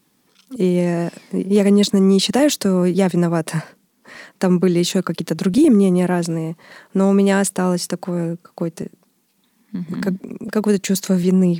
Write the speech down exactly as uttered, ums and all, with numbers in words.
И я, конечно, не считаю, что я виновата. Там были еще какие-то другие мнения разные, но у меня осталось такое какое-то, mm-hmm. как, какое-то чувство вины